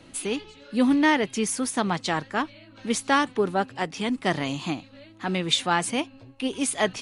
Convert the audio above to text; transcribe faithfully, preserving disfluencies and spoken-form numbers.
से यूहन्ना रचित सुसमाचार का विस्तार पूर्वक अध्ययन कर रहे हैं। हमें विश्वास है कि इस अध्ययन